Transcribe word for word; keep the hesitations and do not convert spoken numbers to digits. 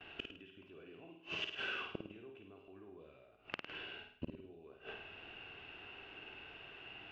نديسكوتيو عليهم ونديرو كيما نقولوا نديرو